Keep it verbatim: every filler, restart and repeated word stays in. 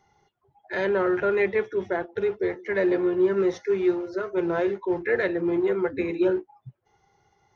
An alternative to factory-painted aluminum is to use a vinyl-coated aluminum material.